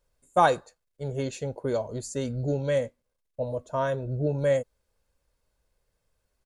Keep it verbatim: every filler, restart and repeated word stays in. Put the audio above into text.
fight in Haitian Creole. You say gourmet. One more time, gourmet.